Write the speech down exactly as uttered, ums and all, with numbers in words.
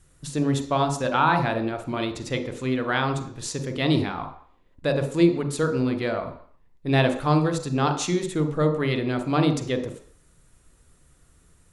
Just in response that I had enough money to take the fleet around to the Pacific anyhow, that the fleet would certainly go, and that if Congress did not choose to appropriate enough money to get the